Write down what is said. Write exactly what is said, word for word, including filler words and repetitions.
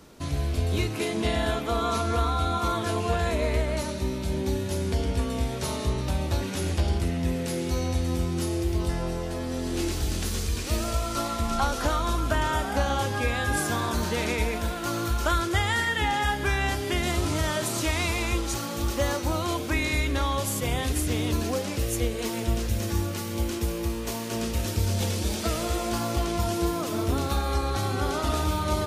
You can never run away. I'll come back again someday, find that everything has changed. There will be no sense in waiting.